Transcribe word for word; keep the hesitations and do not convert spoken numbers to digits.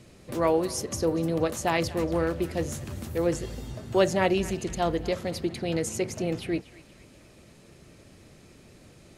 rows, so we knew what size we were, because there was was not easy to tell the difference between a sixty and three.